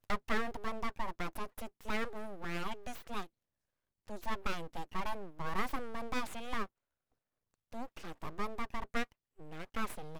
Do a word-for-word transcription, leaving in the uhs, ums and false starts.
Account बंद करपाचा चिंतला म्हूण वायट दिसलें. तुजो बँके कडेन बरो संबंद आशिल्लो. तूं खातें बंद करपाक नाका आशिल्लें.